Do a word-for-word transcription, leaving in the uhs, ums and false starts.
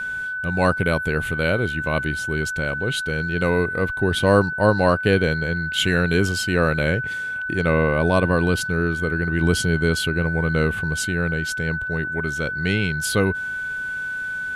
a market out there for that, as you've obviously established. And, you know, of course, our our market, and, and Sharon is a C R N A. You know, a lot of our listeners that are going to be listening to this are going to want to know from a C R N A standpoint, what does that mean? So